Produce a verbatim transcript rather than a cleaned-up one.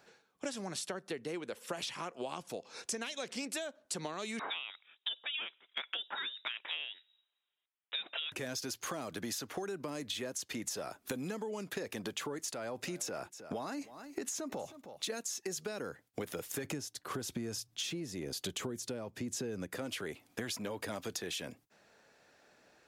Who doesn't want to start their day with a fresh hot waffle? Tonight, La Quinta, tomorrow you... Podcast is proud to be supported by Jets Pizza, the number one pick in Detroit-style pizza. Why? It's simple. Jets is better. With the thickest, crispiest, cheesiest Detroit-style pizza in the country, there's no competition.